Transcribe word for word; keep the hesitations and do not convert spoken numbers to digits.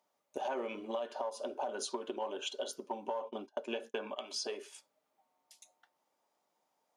The harem, lighthouse and palace were demolished as the bombardment had left them unsafe.